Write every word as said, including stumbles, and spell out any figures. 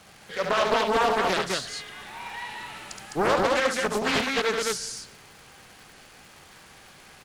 about what we're up against. We're up against the belief that it's